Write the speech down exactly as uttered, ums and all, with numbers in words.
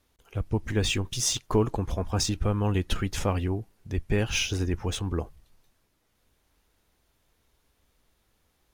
La population piscicole comprend principalement les truites fario, des perches et des poissons blancs.